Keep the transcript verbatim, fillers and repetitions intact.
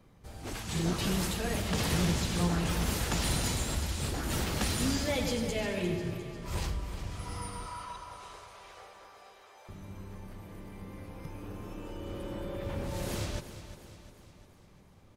Blue team's turret has been destroyed. Legendary.